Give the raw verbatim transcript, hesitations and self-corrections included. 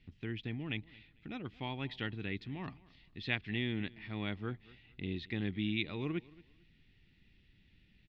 Thursday morning for another fall-like start to the day tomorrow. This afternoon, however, is going to be a little bit